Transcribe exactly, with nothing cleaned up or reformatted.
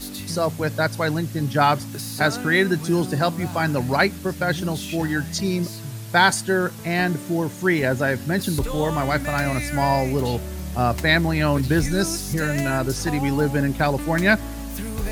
yourself with. That's why LinkedIn Jobs has created the tools to help you find the right professionals for your team faster and for free. As I've mentioned before, my wife and I own a small little uh, family-owned business here in uh, the city we live in in California.